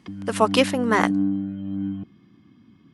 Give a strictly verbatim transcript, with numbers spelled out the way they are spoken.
The Forgiving Man.